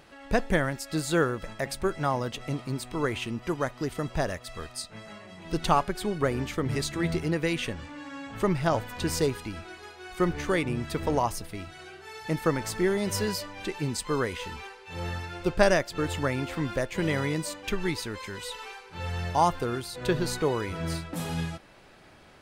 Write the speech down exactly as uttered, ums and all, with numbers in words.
Pet parents deserve expert knowledge and inspiration directly from pet experts. The topics will range from history to innovation, from health to safety, from training to philosophy, and from experiences to inspiration. The pet experts range from veterinarians to researchers, authors to historians,